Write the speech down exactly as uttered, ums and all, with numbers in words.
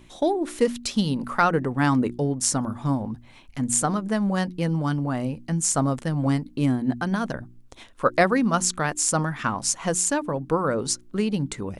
Whole fifteen crowded around the old summer home, and some of them went in one way and some of them went in another. For every muskrat summer house has several burrows leading to it.